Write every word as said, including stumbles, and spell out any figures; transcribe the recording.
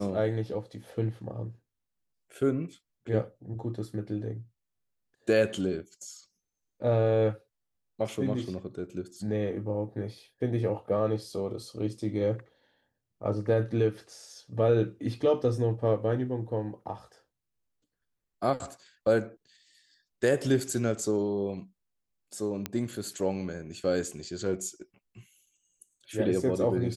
ja. eigentlich auf die fünf machen. fünf? Okay. Ja, ein gutes Mittelding. Deadlifts. Äh, machst du, machst du noch Deadlifts? Nee, überhaupt nicht. Finde ich auch gar nicht so das Richtige. Also Deadlifts, weil ich glaube, dass noch ein paar Beinübungen kommen. Acht. Acht? Weil Deadlifts sind halt so, so ein Ding für Strongman. Ich weiß nicht. Ist halt. Ich ja, ist jetzt auch nicht